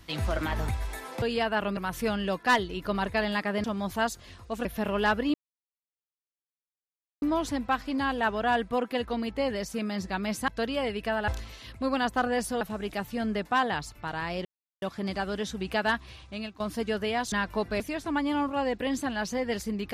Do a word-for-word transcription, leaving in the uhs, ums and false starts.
Informado. Hoy a dar información local y comarcal en la cadena Somozas ofrece Ferrolabri. En página laboral porque el comité de Siemens Gamesa, factoría dedicada a la... Muy buenas tardes, sobre la fabricación de palas para aerogeneradores ubicada en el concello de As. Una COPE. Esta mañana una rueda de prensa en la sede del sindicato